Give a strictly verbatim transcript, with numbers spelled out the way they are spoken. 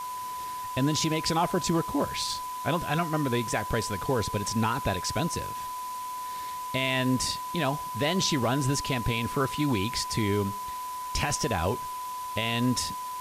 And then she makes an offer to her course. I don't I don't remember the exact price of the course, but it's not that expensive. And, you know, then she runs this campaign for a few weeks to test it out. And